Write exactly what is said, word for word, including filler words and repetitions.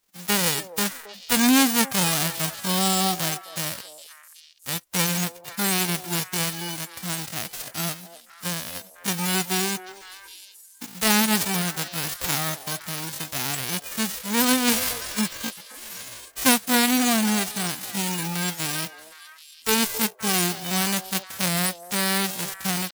the, the musical as a whole like this, that they have created within the context of the, the movie, that is one of the most powerful things about it. It's just really, so for anyone who has not seen the movie, basically one of the characters is kind of